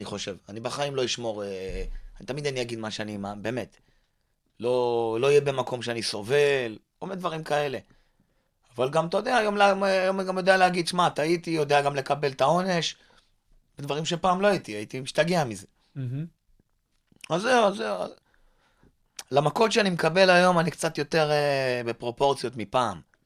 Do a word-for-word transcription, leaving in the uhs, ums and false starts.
אני חושב. אני בחיים לא אשמור, אה, תמיד אני אגיד מה שאני, מה, באמת. לא, לא יהיה במקום שאני סובל, או מדברים כאלה. אבל גם, אתה יודע, היום, היום גם יודע להגיד, שמה, טעיתי, יודע גם לקבל את העונש, בדברים שפעם לא הייתי, הייתי משתגע מזה. Mm-hmm. אז זהו, אז זהו. למכות שאני מקבל היום, אני קצת יותר אה, בפרופורציות מפעם.